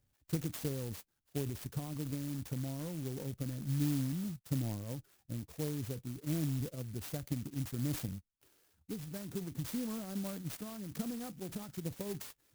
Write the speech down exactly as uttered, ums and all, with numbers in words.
Ticket sales for the Chicago game tomorrow will open at noon tomorrow and close at the end of the second intermission. This is Vancouver Consumer. I'm Martin Strong, and coming up, we'll talk to the folks